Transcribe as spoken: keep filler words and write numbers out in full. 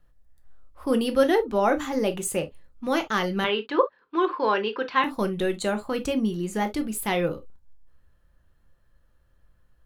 শুনিবলৈ বৰ ভাল লাগিছে! মই আলমাৰীটো মোৰ শোৱনি কোঠাৰ সৌন্দৰ্যৰ সৈতে মিলি যোৱাটো বিচাৰোঁ।